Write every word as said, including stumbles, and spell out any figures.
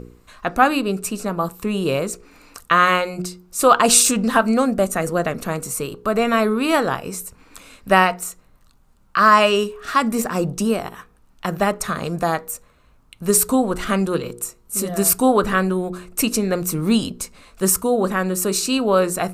I've probably been teaching about three years. And so I should have known better is what I'm trying to say. But then I realized that I had this idea at that time that the school would handle it. So yeah. the school would handle teaching them to read. The school would handle. So she was, I